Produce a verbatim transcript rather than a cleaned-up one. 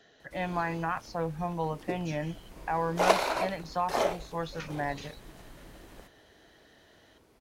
in my not-so-humble opinion, our most inexhaustible source of magic.